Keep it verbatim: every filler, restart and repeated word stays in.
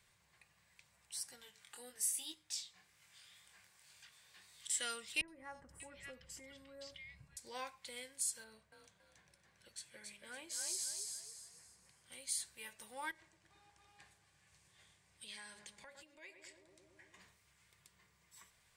Just gonna go in the seat. So here we have the four-stroke steering wheel. It's locked in, so looks very nice. Nice. We have the horn. We have the parking brake.